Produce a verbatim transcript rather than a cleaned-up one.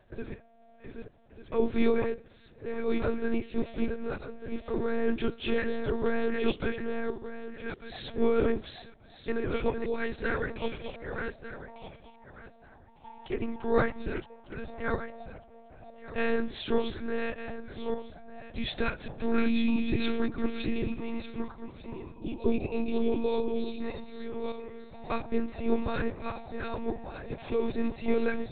over your head. Now we underneath your feet and underneath around your chest, around your back, around your swirling in a clockwise direction. Getting brighter and stronger and stronger. You start to breathe this frequency and these frequencies. You breathe into your lungs, up into your mind, up now more mind. It flows into your lungs.